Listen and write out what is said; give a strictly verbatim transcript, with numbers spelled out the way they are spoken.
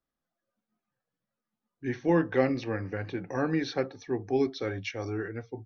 Before guns were invented, armies had to throw bullets at each other, and if a